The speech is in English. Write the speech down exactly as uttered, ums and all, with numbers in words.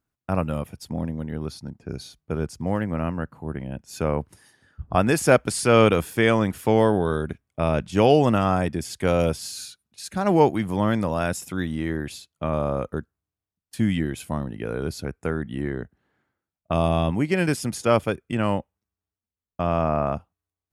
I don't know if it's morning when you're listening to this, but it's morning when I'm recording it. So on this episode of Failing Forward, uh, Joel and I discuss just kind of what we've learned the last three years, uh, or two years farming together. This is our third year. Um, we get into some stuff, you know, uh,